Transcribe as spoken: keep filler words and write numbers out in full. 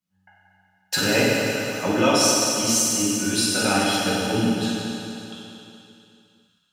Trä-Aulast ist in Österreich der Bund.